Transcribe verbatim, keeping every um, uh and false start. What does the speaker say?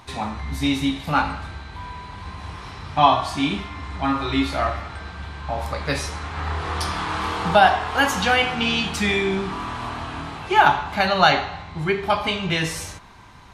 One Z Z plant. Oh, see, one of the leaves are off like this. But let's join me to, yeah, kind of like repotting this